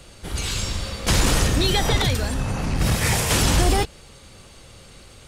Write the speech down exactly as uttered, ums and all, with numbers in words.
逃がさないわ。